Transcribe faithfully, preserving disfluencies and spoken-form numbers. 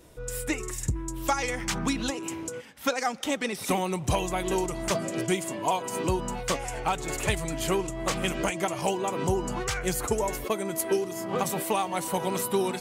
Sticks, fire, we lit. Feel like I'm camping and shit. Throwing them poles like Luda. Huh, this beef from August, Luther. Huh, I just came from the jeweler. Huh, in the bank got a whole lot of moolah. In school I was fucking the tutors. I'm so fly I might fuck on the stewardess.